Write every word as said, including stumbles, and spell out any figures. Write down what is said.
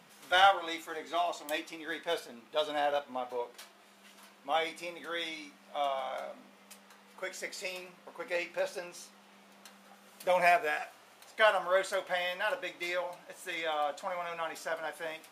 valve relief for an exhaust on an eighteen degree piston doesn't add up in my book. My eighteen degree uh, quick sixteen or quick eight pistons don't have that. It's got a Moroso pan, not a big deal. It's the uh, twenty-one oh ninety-seven, I think.